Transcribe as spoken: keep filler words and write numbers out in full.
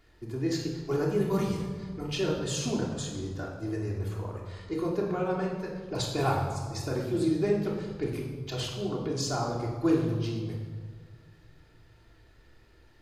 I tedeschi voleva dire morire, non c'era nessuna possibilità di venirne fuori, e contemporaneamente la speranza di stare chiusi lì dentro, perché ciascuno pensava che quel regime